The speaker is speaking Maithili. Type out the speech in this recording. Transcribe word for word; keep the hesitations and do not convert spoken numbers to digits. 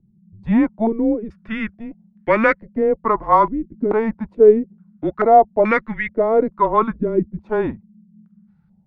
जे कोनो स्थिति पलक के प्रभावित करैत छै ओकरा पलक विकार कहल जाइत छै।